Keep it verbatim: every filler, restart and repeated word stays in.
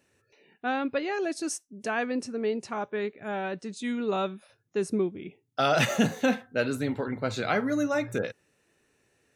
Um, but yeah, let's just dive into the main topic. Uh, did you love this movie? Uh, that is the important question. I really liked it.